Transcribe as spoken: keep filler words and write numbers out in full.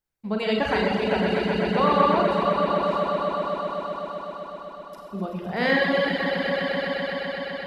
בוא נראה ככה, אני אקריא את הדקות. בוא נראה.